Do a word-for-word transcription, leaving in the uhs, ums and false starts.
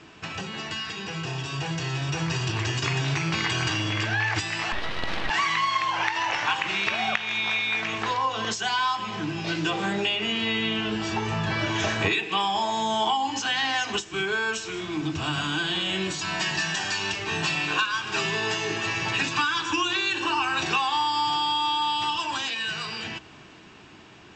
Out in the darkness, it moans and whispers through the pines. I know it's my sweetheart calling.